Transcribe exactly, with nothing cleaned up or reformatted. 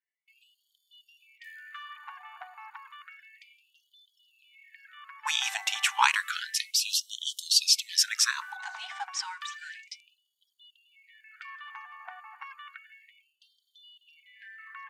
We even teach wider concepts using the ecosystem as an example. A leaf absorbs light.